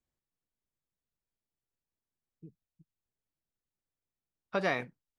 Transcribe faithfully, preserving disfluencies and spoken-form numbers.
เข้าใจ